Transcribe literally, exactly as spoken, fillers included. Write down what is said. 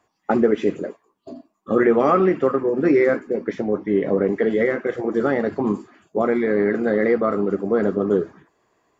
அந்த விஷயத்துல அவருடைய வானொலி தொடர்பு வந்து A R Krishnamurthy our encourage A R Krishnamurthy தான் எனக்கும் வானொலி எழுந்த இளைய பாரதம் இருக்கும்போது எனக்கு வந்து